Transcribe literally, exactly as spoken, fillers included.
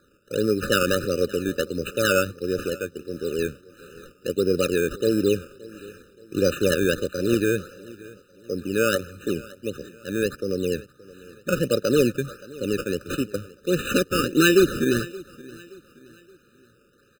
A mí me gustaba más la rotondita como estaba, podía ser acá el punto de, después del barrio de Esteiro, ir hacia arriba hacia Canille, continuar, en fin, no sé, a mí esto no me... Más apartamento, también se necesita. Pues malísimo.